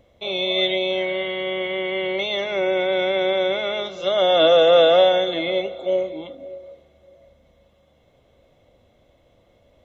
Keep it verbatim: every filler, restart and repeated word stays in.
من ذلكم